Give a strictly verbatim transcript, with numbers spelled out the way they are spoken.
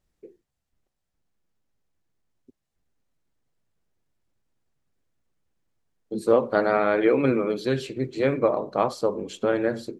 بالظبط، انا اليوم اللي ما بنزلش فيه الجيم بقى متعصب ومش طايق نفسي